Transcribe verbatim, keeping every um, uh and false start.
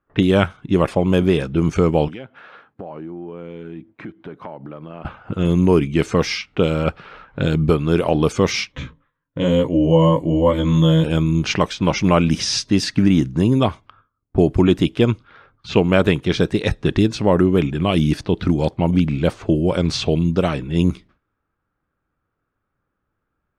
Partiet, i hvert fall med Vedum før valget, var jo eh, kutte kablene, eh, Norge først, eh, bønder aller først, eh, og, og en, en slags nasjonalistisk vridning da, på politikken, som jeg tenker sett i ettertid, så var det jo veldig naivt å tro at man ville få en sånn dreining